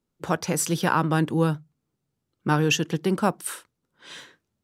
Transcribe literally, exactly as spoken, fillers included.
Potthässliche Armbanduhr. Mario schüttelt den Kopf.